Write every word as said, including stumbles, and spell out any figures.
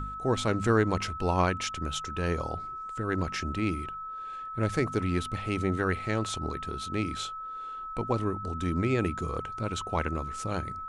Of course, I'm very much obliged to Mister Dale, very much indeed, and I think that he is behaving very handsomely to his niece, but whether it will do me any good, that is quite another thing.